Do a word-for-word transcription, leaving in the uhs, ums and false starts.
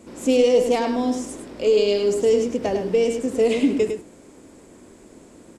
Sí deseamos, eh, ustedes que tal vez que se, que